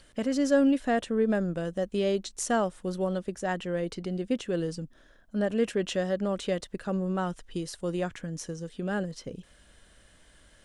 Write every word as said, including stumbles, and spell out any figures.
Yet it is only fair to remember that the age itself was one of exaggerated individualism, and that literature had not yet become a mouthpiece for the utterances of humanity.